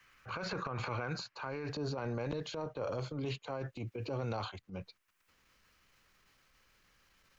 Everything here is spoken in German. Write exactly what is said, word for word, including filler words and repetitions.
Pressekonferenz teilte sein Manager der Öffentlichkeit die bittere Nachricht mit.